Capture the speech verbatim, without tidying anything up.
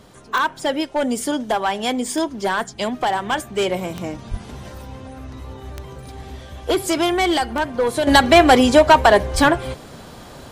आप सभी को निःशुल्क दवाइयाँ, निःशुल्क जांच एवं परामर्श दे रहे हैं। इस शिविर में लगभग दो सौ नब्बे मरीजों का परीक्षण